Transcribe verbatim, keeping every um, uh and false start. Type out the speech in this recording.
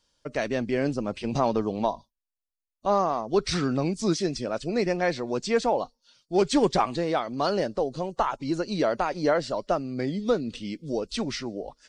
改变别人怎么评判我的容貌啊！我只能自信起来。从那天开始，我接受了，我就长这样，满脸痘坑，大鼻子，一眼大一眼小，但没问题，我就是我。